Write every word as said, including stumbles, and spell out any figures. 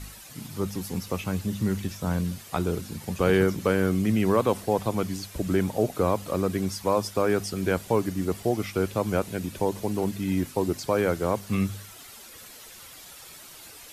wird es uns wahrscheinlich nicht möglich sein, alle Synchronsprecher. Bei, bei Mimi Rutherford haben wir dieses Problem auch gehabt, allerdings war es da jetzt in der Folge, die wir vorgestellt haben, wir hatten ja die Talkrunde und die Folge zwei ja gehabt, hm.